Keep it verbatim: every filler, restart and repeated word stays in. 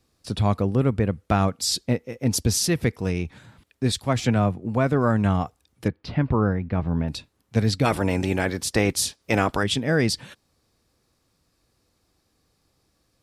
to talk a little bit about, and specifically, this question of whether or not the temporary government that is governing the United States in Operation Ares